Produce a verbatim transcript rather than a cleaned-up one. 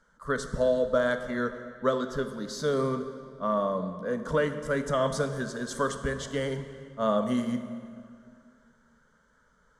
Chris Paul back here relatively soon. Um, and Clay, Clay Thompson, his, his first bench game, um, he